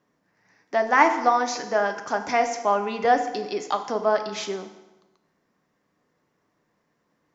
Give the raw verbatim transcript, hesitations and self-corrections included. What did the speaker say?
The Life launched the contest for readers in its October issue.